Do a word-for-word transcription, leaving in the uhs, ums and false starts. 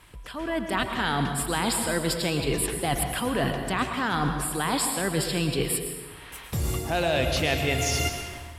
Coda.com slash service changes. That's Coda.com slash service changes. Hello, champions.